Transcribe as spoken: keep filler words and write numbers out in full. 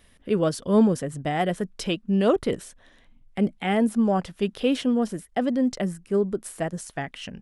It was almost as bad as a take notice, and Anne's mortification was as evident as Gilbert's satisfaction.